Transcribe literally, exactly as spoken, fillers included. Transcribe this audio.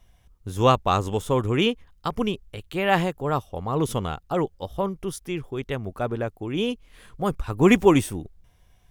যোৱা পাঁচ বছৰ ধৰি আপুনি একেৰাহে কৰা সমালোচনা আৰু অসন্তুষ্টিৰ সৈতে মোকাবিলা কৰি মই ভাগৰি পৰিছোঁ।